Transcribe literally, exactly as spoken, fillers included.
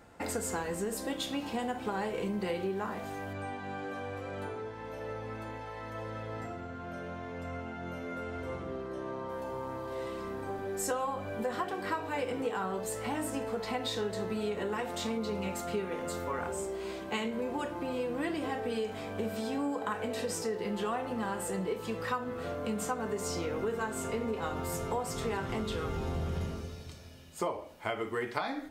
Exercises which we can apply in daily life. So the Hattung Kapai in the Alps has the potential to be a life-changing experience for us. And we would be really happy if you are interested in joining us and if you come in summer this year with us in the Alps, Austria and Germany. So, have a great time.